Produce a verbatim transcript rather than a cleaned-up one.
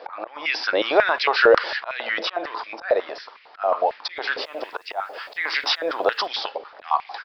当中意思呢，一个呢就是呃与天主同在的意思啊、呃，我这个是天主的家，这个是天主的住所啊。